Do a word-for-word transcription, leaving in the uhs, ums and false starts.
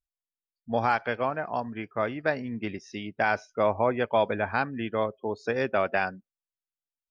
محققان آمریکایی و انگلیسی دستگاه‌های قابل حملی را توسعه دادند.